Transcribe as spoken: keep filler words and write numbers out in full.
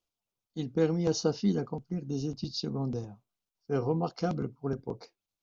Il permit à sa fille d'accomplir des études secondaires, fait remarquable pour l'époque.